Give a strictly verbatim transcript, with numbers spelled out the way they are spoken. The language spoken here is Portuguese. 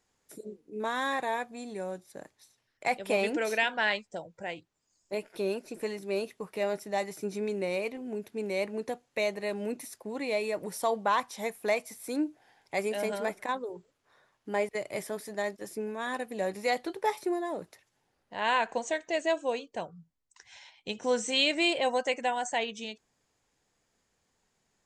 Maravilhosas. É Eu vou me quente, programar então pra ir. é quente, infelizmente, porque é uma cidade assim de minério, muito minério, muita pedra muito escura, e aí o sol bate, reflete assim, a gente sente Aham. mais calor. Mas é- é- são cidades assim maravilhosas. E é tudo pertinho uma da outra. Ah, com certeza eu vou então. Inclusive, eu vou ter que dar uma saidinha